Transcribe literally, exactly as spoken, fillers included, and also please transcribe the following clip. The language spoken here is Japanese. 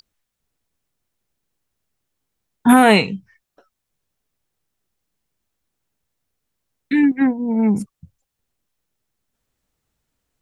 はい。うんうんうんうん。